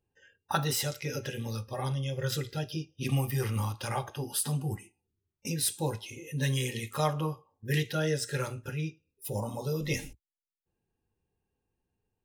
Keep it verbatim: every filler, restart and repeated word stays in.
а десятки отримали поранення в результаті ймовірного теракту у Стамбулі. І в спорті Даніель Рікардо вилітає з Гран-прі Формули один.